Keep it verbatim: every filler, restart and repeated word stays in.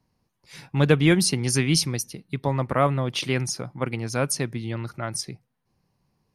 Мы добьемся независимости и полноправного членства в Организации Объединенных Наций.